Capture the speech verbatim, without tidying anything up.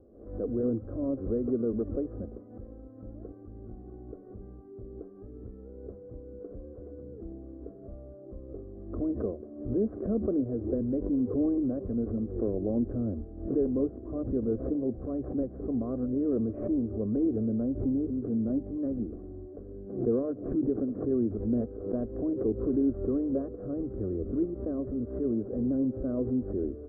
that we're in cause regular replacement. Coinco. This company has been making coin mechanisms for a long time. Their most popular single price mechs for modern era machines were made in the nineteen eighties and nineteen nineties. There are two different series of mechs that Coinco produced during that time period, three thousand series and nine thousand series.